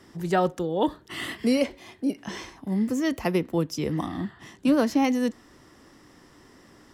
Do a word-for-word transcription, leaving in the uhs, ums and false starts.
比较多。你你我们不是台北波街吗？你为什么现在就是